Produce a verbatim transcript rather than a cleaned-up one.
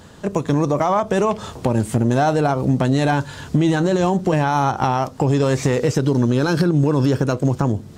porque no le tocaba, pero por enfermedad de la compañera Miriam de León, pues ha, ha cogido ese, ese turno. Miguel Ángel, buenos días, ¿qué tal? ¿Cómo estamos?